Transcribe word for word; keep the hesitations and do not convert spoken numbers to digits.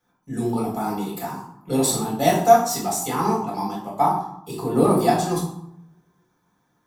lungo la pala americana. Loro sono Alberta, Sebastiano, la mamma e il papà, e con loro viaggiano